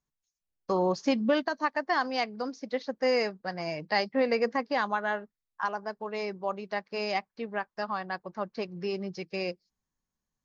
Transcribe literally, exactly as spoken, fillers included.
তো সিট বেল্টটা থাকাতে আমি একদম সিটের সাথে মানে টাইট হয়ে লেগে থাকি। আমার আর আলাদা করে বডিটাকে অ্যাক্টিভ রাখতে হয় না, কোথাও ঠেক দিয়ে নিজেকে